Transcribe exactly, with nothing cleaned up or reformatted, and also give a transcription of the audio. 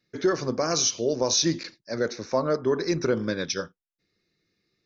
De directeur van de basisschool was ziek en werd vervangen door de interim manager.